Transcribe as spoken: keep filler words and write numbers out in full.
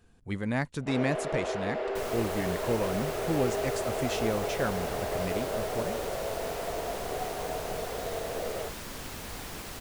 We've enacted the Emancipation Act. Olivier Nicolon, who was ex officio chairman of the committee, reported.